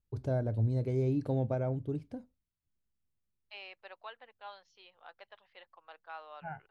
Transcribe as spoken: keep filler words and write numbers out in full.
¿Gusta la comida que hay ahí como para un turista? Eh, pero ¿cuál mercado en sí? ¿A qué te refieres con mercado? ¿Al, Ah,